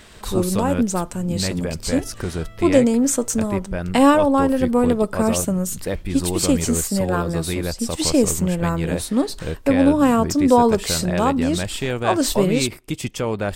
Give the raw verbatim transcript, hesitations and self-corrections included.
zorundaydım zaten yaşamak için. Bu deneyimi satın aldım. Eğer olaylara böyle bakarsanız hiçbir şey için sinirlenmiyorsunuz. Hiçbir şeye sinirlenmiyorsunuz. Ve bunu hayatın doğal akışında bir alışveriş